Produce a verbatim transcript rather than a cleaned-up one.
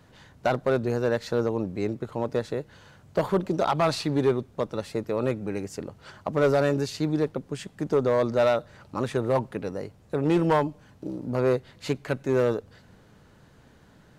তারপরে দুই হাজার এক সালে যখন বিএনপি ক্ষমতায় আসে তখন কিন্তু আবার শিবিরের উৎপাত রাজশাহীতে অনেক বেড়ে গেছিল। আপনারা জানেন যে শিবির একটা প্রশিক্ষিত দল যারা মানুষের রগ কেটে দেয়, নির্মম ভাবে শিক্ষার্থীরা